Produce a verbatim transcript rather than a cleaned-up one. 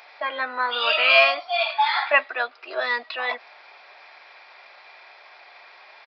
La madurez reproductiva dentro del